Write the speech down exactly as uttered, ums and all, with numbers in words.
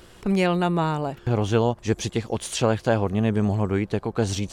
měl na mále. Hrozilo, že při těch odstřelech té horniny by mohlo dojít jako ke zřícení